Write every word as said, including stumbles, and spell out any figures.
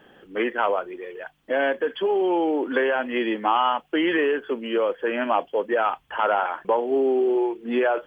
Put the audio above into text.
မေးထားပါသေးတယ်ဗျအဲတချို့လေယာမြေတွေမှာပေးတယ်ဆိုပြီးတော့စာရင်းမှာပေါ်ပြထားတာဘဟုမြေယာ